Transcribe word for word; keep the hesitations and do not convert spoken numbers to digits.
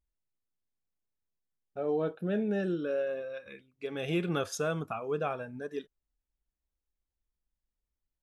هو كمان ال- الجماهير نفسها متعودة على النادي.